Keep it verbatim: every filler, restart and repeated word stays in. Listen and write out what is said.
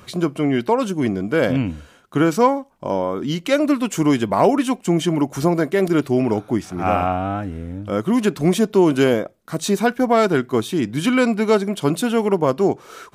백신 접종률이 떨어지고 있는데 음. 그래서 어, 이 갱들도 주로 이제 마오리족 중심으로 구성된 갱들의 도움을 얻고 있습니다. 아, 예. 어, 그리고 이제 동시에 또 이제 같이 살펴봐야 될 것이 뉴질랜드가 지금 전체적으로 봐도